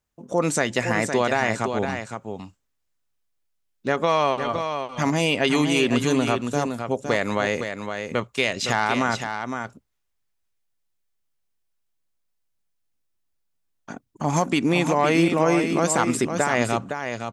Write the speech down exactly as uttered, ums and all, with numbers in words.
พ่นใส่จะหายตัวได้ครับผมแล้วก็ทำให้อายุยืนขึ้นนะครับถ้าพกแหวนไว้แบบแก่ช้ามากพอฮอบบิทนี่ร้อยร้อยร้อยสามสิบได้ครับ